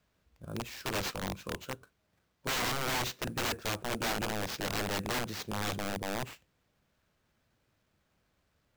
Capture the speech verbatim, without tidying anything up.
Yani şurası olmuş olacak. Bu alanın V eşittir bir etrafına döndürülmesiyle halledilen cismin hacmini bulunuz.